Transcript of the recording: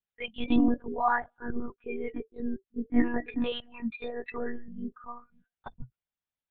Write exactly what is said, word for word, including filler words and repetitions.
Beginning with Y, are located in, within the Canadian territory of Yukon.